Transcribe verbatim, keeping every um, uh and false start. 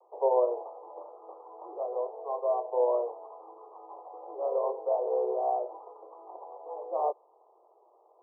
boy. You gotta go smoke on, boy. You gotta go faggot ass.